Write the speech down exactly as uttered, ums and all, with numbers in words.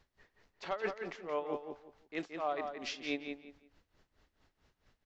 turret control inside the machine